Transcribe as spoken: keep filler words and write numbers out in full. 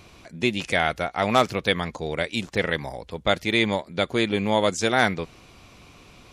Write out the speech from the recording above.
dedicata a un altro tema ancora, il terremoto. Partiremo da quello in Nuova Zelanda.